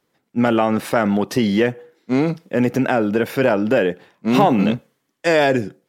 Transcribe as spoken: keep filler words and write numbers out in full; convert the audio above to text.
mellan fem och tio. Mm. En liten äldre förälder. Mm. Han är